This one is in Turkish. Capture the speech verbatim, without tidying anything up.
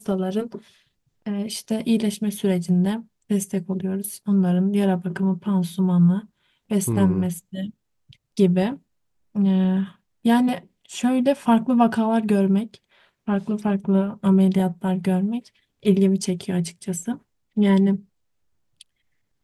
hastaların e, işte iyileşme sürecinde destek oluyoruz. Onların yara bakımı, pansumanı, Hmm. beslenmesi gibi. E, Yani şöyle farklı vakalar görmek, farklı farklı ameliyatlar görmek ilgimi çekiyor açıkçası. Yani